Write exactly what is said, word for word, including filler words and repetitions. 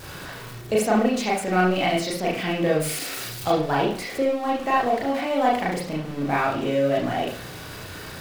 if somebody checks in on me and it's just like kind of a light thing like that, like, oh, hey, like, I'm just thinking about you, and like,